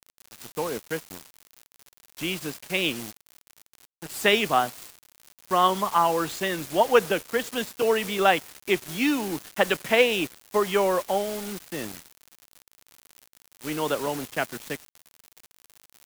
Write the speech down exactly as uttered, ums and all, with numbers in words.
It's the story of Christmas. Jesus came to save us from our sins. What would the Christmas story be like if you had to pay for your own sins? We know that Romans chapter six